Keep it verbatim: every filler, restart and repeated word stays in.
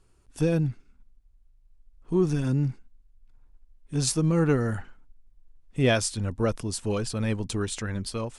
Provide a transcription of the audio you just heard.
Then, who then is the murderer? He asked in a breathless voice, unable to restrain himself.